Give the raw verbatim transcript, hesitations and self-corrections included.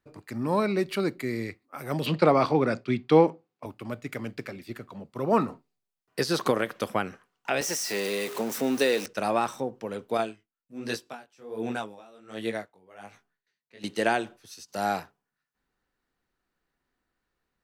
Porque no el hecho de que hagamos un trabajo gratuito automáticamente califica como pro bono. Eso es correcto, Juan. A veces se confunde el trabajo por el cual un despacho o un abogado no llega a cobrar, que literal pues está